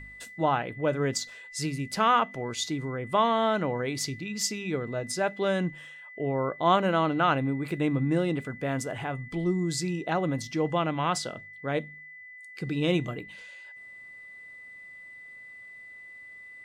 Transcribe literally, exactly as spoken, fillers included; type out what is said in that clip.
fly, whether it's Z Z Top or Stevie Ray Vaughan or A C D C or Led Zeppelin or on and on and on. I mean, we could name a million different bands that have bluesy elements. Joe Bonamassa, right? Could be anybody.